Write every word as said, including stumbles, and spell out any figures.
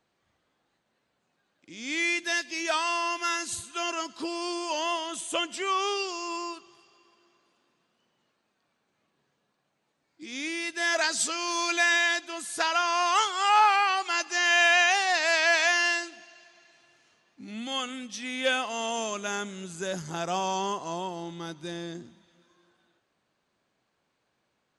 عید قیام است و رکوع و سجود، عید رسول دو سر آمده، منجی عالم ز هرا آمده.